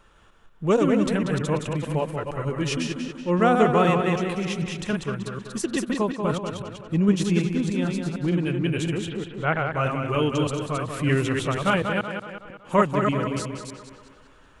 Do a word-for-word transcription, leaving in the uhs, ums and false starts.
Whether intemperance ought to be fought by prohibition, or rather by an education to temperance, is a difficult question, in which the enthusiastic women and ministers, backed by the well-justified fears of society, hardly be at ease.